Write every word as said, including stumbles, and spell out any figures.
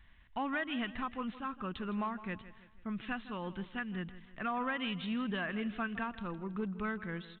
Already had Caponzacco to the market from Fesol descended, and already Giuda and Infangato were good burghers.